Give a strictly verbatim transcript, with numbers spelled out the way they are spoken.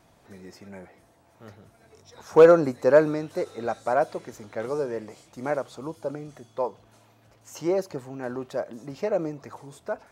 diecinueve. Uh-huh. Fueron literalmente el aparato que se encargó de legitimar absolutamente todo. Si es que fue una lucha ligeramente justa,